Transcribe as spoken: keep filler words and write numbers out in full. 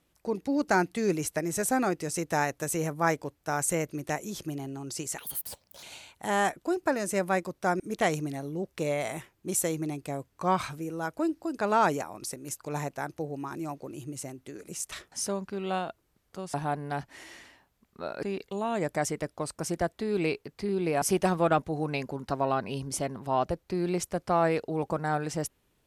Kun puhutaan tyylistä, niin sä sanoit jo sitä, että siihen vaikuttaa se, että mitä ihminen on sisäisesti. Ää, kuinka paljon siihen vaikuttaa, mitä ihminen lukee, missä ihminen käy kahvilla? Kuinka, kuinka laaja on se, mistä kun lähdetään puhumaan jonkun ihmisen tyylistä? Se on kyllä tosi vähän laaja käsite, koska sitä tyyli, tyyliä, siitähän voidaan puhua niin kuin tavallaan ihmisen vaatetyylistä tai ulkonäöllisestä